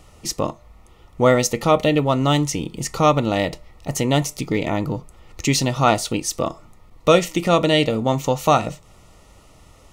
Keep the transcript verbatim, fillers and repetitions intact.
spot, whereas the carbonated one ninety is carbon layered at a ninety degree angle, producing a higher sweet spot. Both the Carbonado one forty-five